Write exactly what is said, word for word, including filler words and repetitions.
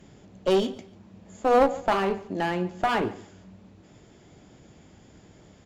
eight four five nine five.